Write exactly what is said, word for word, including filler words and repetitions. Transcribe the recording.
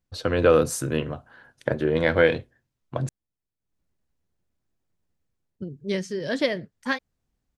小灭掉的使命嘛，感觉应该会蛮。嗯，也是，而且他